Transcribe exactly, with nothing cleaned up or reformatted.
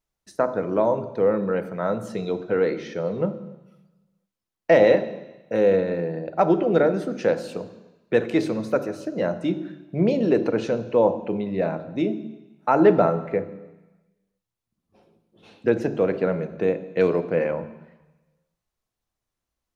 sta per Long Term Refinancing Operation, è, eh, ha avuto un grande successo perché sono stati assegnati milletrecentotto miliardi alle banche del settore chiaramente europeo.